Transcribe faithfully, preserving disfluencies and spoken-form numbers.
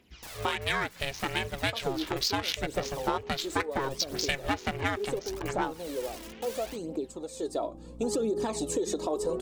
Minorities and individuals from socially disadvantaged backgrounds receive less inheritance in a wealth. 他说电影给出的视角，因秀一开始确实掏枪